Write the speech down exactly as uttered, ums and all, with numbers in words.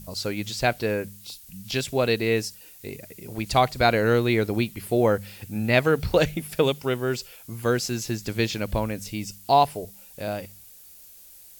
So you just have to, just what it is. We talked about it earlier the week before. Never play Phillip Rivers versus his division opponents. He's awful. Uh,